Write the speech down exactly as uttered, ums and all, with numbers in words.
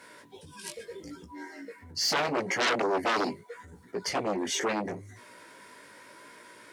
Simon tried to evade, but Timmy restrained him.